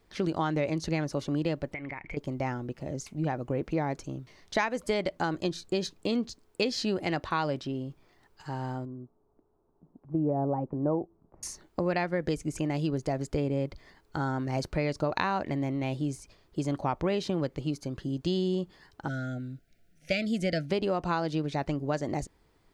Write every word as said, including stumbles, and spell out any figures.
actually on their Instagram and social media, but then got taken down because you have a great P R team. Travis did um, in, in, issue an apology um, via like notes or whatever, basically saying that he was devastated. Um, his prayers go out, and then that he's he's in cooperation with the Houston P D. Um, then he did a video apology, which I think wasn't necessary.